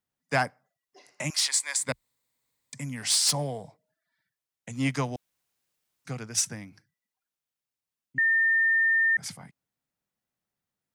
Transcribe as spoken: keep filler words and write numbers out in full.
that anxiousness that's in your soul, and you go, well, go to this thing. That's fine.